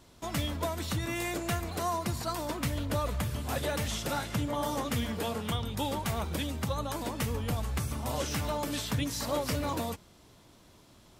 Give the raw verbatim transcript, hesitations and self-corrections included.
var şirinden ağrısanı var. Eğer işte imanı var, ben bu ehrin kalanıyam. Aşık almış bin sazına